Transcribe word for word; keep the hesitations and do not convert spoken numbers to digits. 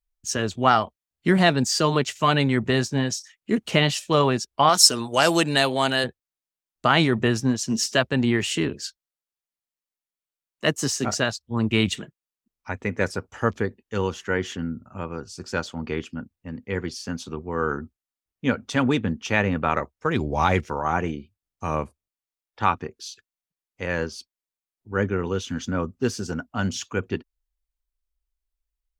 says, wow, you're having so much fun in your business. Your cash flow is awesome. Why wouldn't I want to buy your business and step into your shoes? That's a successful uh, engagement. I think that's a perfect illustration of a successful engagement in every sense of the word. You know, Tim, we've been chatting about a pretty wide variety of topics. As regular listeners know, this is an unscripted